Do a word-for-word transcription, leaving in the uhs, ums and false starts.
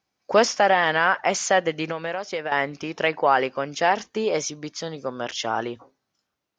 Quest'arena è sede di numerosi eventi tra i quali concerti e esibizioni commerciali.